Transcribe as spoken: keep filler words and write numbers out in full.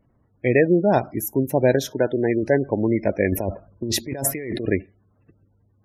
Eredu da hizkuntza berreskuratu nahi duten komunitateentzat, inspirazio iturri.